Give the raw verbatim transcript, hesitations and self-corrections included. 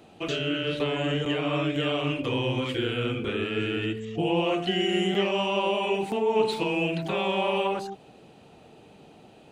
十三样样都全备，我定要服从他。